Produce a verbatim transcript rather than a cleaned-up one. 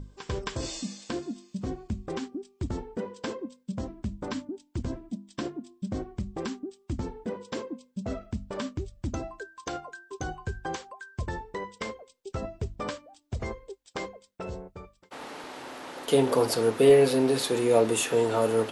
Game console repairs. In this video I'll be showing how to